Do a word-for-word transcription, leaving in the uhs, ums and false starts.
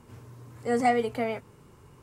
It was heavy to carry it.